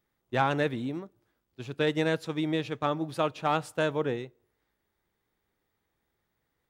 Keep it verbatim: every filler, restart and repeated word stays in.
Já nevím, protože to jediné, co vím, je, že Pán Bůh vzal část té vody